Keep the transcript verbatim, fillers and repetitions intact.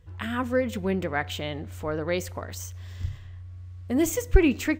average wind direction for the race course. And this is pretty tricky